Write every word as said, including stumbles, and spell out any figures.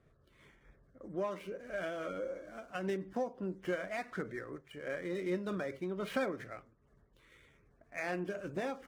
was uh, an important uh, attribute uh, in the making of a soldier. And therefore